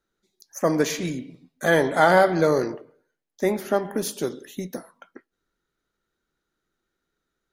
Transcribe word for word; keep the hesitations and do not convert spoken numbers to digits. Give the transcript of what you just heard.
from the sheep, and I have learned things from crystal, he thought.